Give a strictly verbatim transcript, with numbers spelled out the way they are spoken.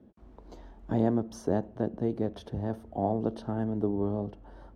I am upset that they get to have all the time in the world